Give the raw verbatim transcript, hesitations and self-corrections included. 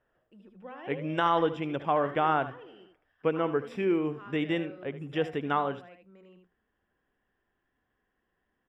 right? Acknowledging the power of God. Right. But number two, they didn't just acknowledge